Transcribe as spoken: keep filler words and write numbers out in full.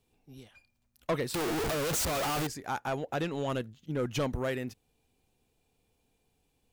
Yeah. Okay, so uh, let's talk. Obviously, I, I, I didn't want to, you know, jump right into